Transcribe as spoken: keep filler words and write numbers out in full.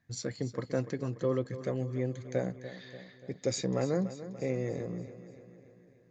mensaje importante con todo lo que estamos viendo esta, esta semana. em,